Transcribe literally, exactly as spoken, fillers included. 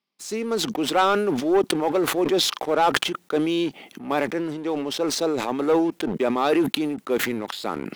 C منٛز گُزران ووت مۄغل فوجس خوراکچہِ کمی، مرہٹھن ہٕنٛدیو مُسلسل حملو تہٕ بٮ۪ماریو کِنۍ کٲفی نۄقصان